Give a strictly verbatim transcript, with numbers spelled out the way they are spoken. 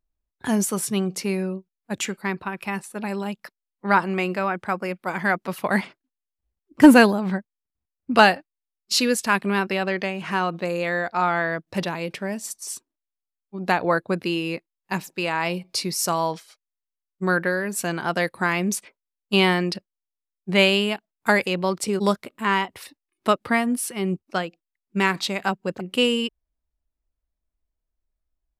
I was listening to a true crime podcast that I like, Rotten Mango. I probably have brought her up before because I love her. But she was talking about the other day how there are podiatrists that work with the F B I to solve murders and other crimes. And they are able to look at f- footprints and like match it up with a gait